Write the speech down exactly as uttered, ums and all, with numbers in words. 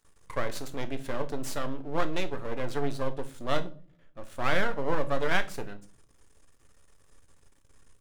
Crisis may be felt in some one neighborhood as a result of flood, of fire, or of other accidents.